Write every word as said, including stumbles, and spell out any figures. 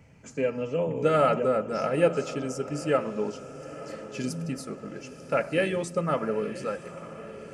Что я нажал? Да, я да, да. А я-то через обезьяну должен. Через птицу, то бишь. Так, я ее устанавливаю сзади.